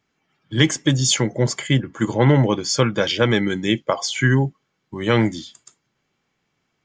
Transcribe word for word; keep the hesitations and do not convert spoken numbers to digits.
L'expédition conscrit le plus grand nombre de soldats jamais menée par Suo Huangdi.